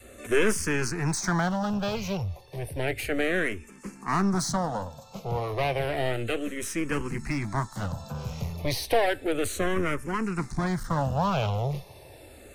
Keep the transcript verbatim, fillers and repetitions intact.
This is Instrumental Invasion with Mike Shamari on the solo, or rather on W C W P Brookville. We start with a song I've wanted to play for a while.